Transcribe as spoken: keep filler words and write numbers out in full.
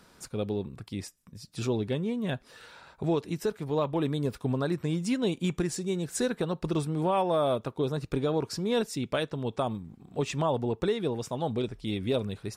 когда были такие тяжелые гонения. Вот, и церковь была более-менее такой монолитно единой, и присоединение к церкви, оно подразумевало такой, знаете, приговор к смерти, и поэтому там очень мало было плевел, в основном были такие верные христиане.